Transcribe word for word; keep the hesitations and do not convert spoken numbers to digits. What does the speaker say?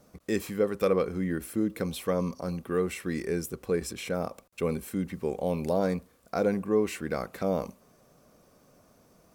If you've ever thought about who your food comes from, Ungrocery is the place to shop. Join the food people online at ungrocery dot com.